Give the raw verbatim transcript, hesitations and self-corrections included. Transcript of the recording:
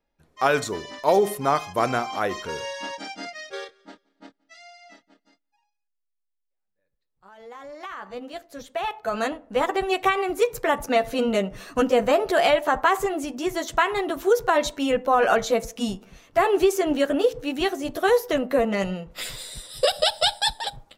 Also, auf nach Wanne-Eickel. Oh lala, wenn wir zu spät kommen, werden wir keinen Sitzplatz mehr finden. Und eventuell verpassen Sie dieses spannende Fußballspiel, Paul Olszewski. Dann wissen wir nicht, wie wir Sie trösten können.